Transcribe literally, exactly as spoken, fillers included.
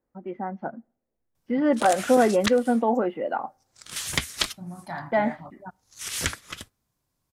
啊，第三层，其实本科和研究生都会学到。怎么感觉好像